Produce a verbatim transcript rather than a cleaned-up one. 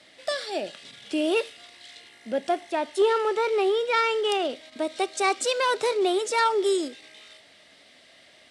है। देव, बतख चाची हम उधर नहीं जाएंगे। बतख चाची मैं उधर नहीं जाऊंगी।